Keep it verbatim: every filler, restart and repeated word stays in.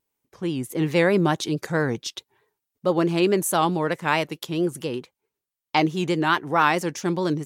pleased and very much encouraged. But when Haman saw Mordecai at the king's gate, and he did not rise or tremble in his